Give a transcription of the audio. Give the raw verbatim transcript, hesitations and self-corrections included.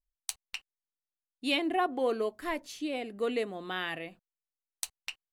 yiend rabolo kaachiel golemo mare.